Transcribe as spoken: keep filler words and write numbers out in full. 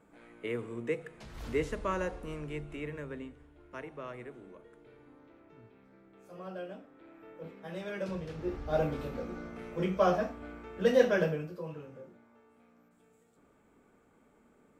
ඒ හුදෙක් දේශපාලඥයින්ගේ තීරණ වලින් පරිබාහිර වූවක්. சமாதானம் அனைவரிடமும் இருந்து ஆரம்பிக்கின்றது. குறிப்பாக இளைஞர்களிடமிருந்து தோன்றுகின்றது.